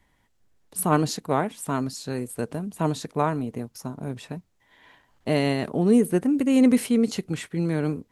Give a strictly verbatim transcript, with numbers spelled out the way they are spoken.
Sarmaşık var. Sarmaşık'ı izledim. Sarmaşıklar mıydı yoksa öyle bir şey. Ee, onu izledim. Bir de yeni bir filmi çıkmış bilmiyorum.